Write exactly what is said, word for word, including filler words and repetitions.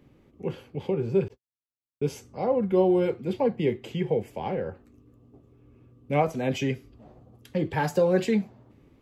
What, what is this? This, I would go with, this might be a Keyhole Fire. No, it's an Enchi. Hey, Pastel Enchi.